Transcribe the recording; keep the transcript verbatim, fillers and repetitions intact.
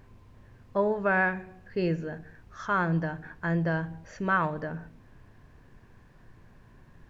over his hand and smiled.